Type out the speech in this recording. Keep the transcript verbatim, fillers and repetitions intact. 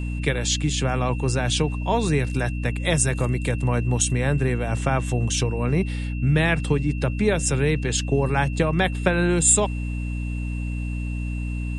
sikeres kisvállalkozások azért lettek ezek, amiket majd most mi Endrével fel fogunk sorolni, mert hogy itt a piacra lépés korlátja a megfelelő szak